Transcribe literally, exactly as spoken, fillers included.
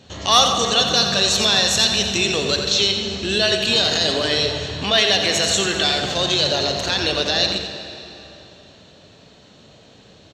और कुदरत का करिश्मा ऐसा कि तीनों बच्चे लड़कियां हैं। वहीं महिला के ससुर रिटायर्ड फौजी अदालत खान ने बताया कि